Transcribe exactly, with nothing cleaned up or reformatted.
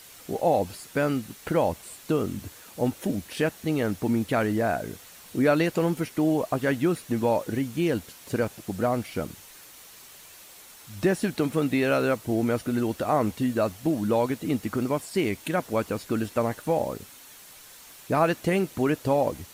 och avspänd pratstund om fortsättningen på min karriär, och jag lät honom förstå att jag just nu var rejält trött på branschen. Dessutom funderade jag på om jag skulle låta antyda att bolaget inte kunde vara säkra på att jag skulle stanna kvar. Jag hade tänkt på det ett tag,